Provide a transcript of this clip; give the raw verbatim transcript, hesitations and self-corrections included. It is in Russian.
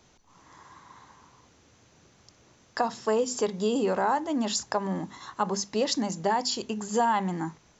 кафе сергею радонежскому об успешной сдаче экзамена